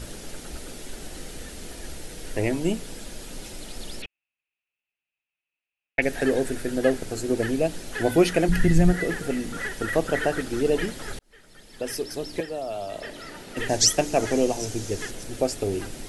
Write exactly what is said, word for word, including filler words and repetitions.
فاهمني؟ حاجات حلوه قوي في الفيلم ده وتفاصيله جميله وما فيهوش كلام كتير زي ما انت قلت في ال- في الفتره بتاعت الجزيره دي. بس قصاد كده انت هتستمتع بكل لحظه فيه بجد. اسمه كاستاوي.